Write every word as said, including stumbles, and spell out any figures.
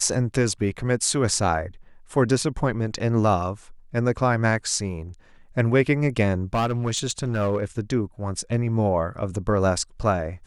and Thisbe commit suicide for disappointment in love in the climax scene, and waking again, Bottom wishes to know if the Duke wants any more of the burlesque play.